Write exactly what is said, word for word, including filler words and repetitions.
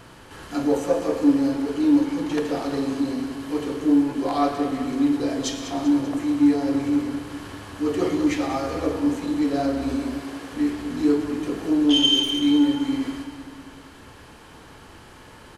أن وفقكم لأن تقيموا الحجة عليه وتكونوا دعاة بدين الله سبحانه في دياره وتحيوا شعائركم في بلاده لتكونوا مذكرين به